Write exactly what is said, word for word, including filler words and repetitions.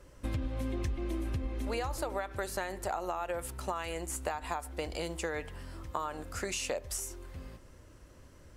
We also represent a lot of clients that have been injured on cruise ships.